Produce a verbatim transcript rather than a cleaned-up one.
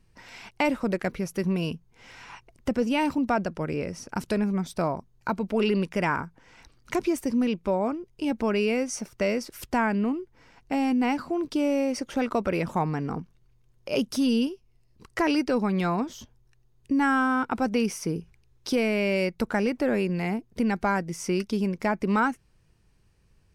Έρχονται κάποια στιγμή. Τα παιδιά έχουν πάντα απορίες. Αυτό είναι γνωστό. Από πολύ μικρά. Κάποια στιγμή λοιπόν οι απορίες αυτές φτάνουν ε, να έχουν και σεξουαλικό περιεχόμενο. Εκεί καλείται ο γονιός να απαντήσει. Και το καλύτερο είναι την απάντηση και γενικά τη μάθηση